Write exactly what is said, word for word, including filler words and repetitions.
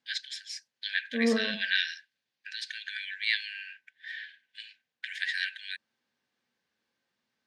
más cosas. No me actualizaba uh. nada. Entonces como que me volvía un, un profesional como